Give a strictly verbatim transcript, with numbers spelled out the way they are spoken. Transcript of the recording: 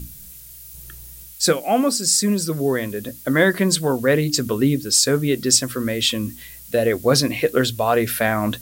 So almost as soon as the war ended, Americans were ready to believe the Soviet disinformation that it wasn't Hitler's body found